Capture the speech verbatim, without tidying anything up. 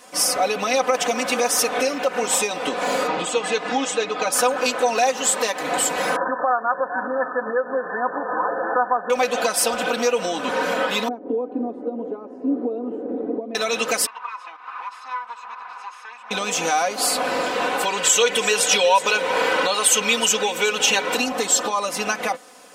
A Alemanha praticamente investe setenta por cento dos seus recursos da educação em colégios técnicos. E o Paraná está seguindo esse mesmo exemplo para fazer uma educação de primeiro mundo. E não é à toa que nós estamos já há cinco anos com a melhor educação do Brasil. Esse é um investimento de dezesseis milhões de reais, foram dezoito meses de obra, nós assumimos o governo, tinha trinta escolas inacabadas.